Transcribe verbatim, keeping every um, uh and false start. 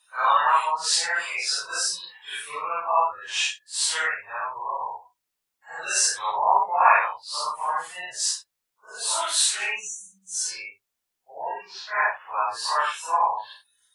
Going along the staircase and listened to Fiona Aldrich stirring down below. I listened a long while, some five minutes, with a sort of strange intensity, only distract while his heart throbbed.